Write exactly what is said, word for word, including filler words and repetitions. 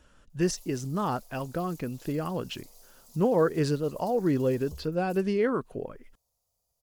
This is not Algonquin theology, nor is it at all related to that of the Iroquois.